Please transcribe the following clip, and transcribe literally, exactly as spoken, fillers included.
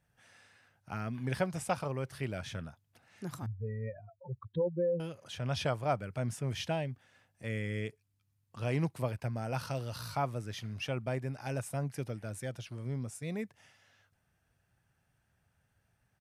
מלחמת הסחר לא התחילה השנה. נכון. באוקטובר, שנה שעברה, ב-אלפיים עשרים ושתיים, ראינו כבר את המהלך הרחב הזה של ממשל ביידן על הסנקציות על תעשיית השבבים הסינית,